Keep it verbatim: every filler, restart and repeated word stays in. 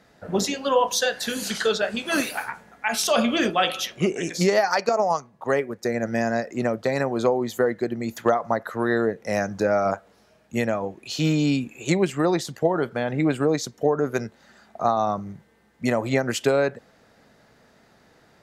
Was he a little upset too? Because he really, I, I saw he really liked you. He, yeah, I got along great with Dana, man. I, you know, Dana was always very good to me throughout my career, and uh, you know, he he was really supportive, man. He was really supportive, and um, you know, he understood.